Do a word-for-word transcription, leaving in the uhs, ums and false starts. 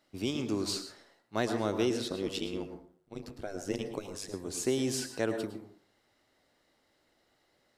Vindos mais uma vez, eu sou o Niltinho. Muito prazer em conhecer vocês. Quero que